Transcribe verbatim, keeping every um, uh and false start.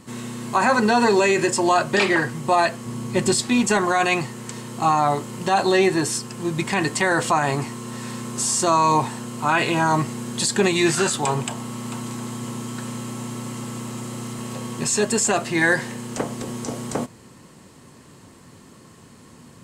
I have another lathe that's a lot bigger, but at the speeds I'm running, uh, that lathe is, would be kind of terrifying. So I am just going to use this one. I'll set this up here.